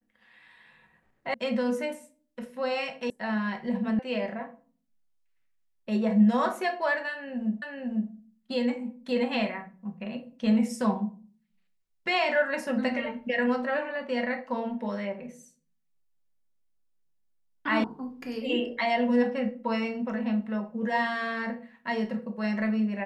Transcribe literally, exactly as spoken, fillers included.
Entonces fue, eh, ah, las mandó a tierra. Ellas no se acuerdan quiénes, quiénes eran, ¿ok? Quiénes son. Pero resulta que las Ujú. enviaron otra vez a la tierra con poderes. Hay, Ah, ok. sí, hay algunos que pueden, por ejemplo, curar, hay otros que pueden revivir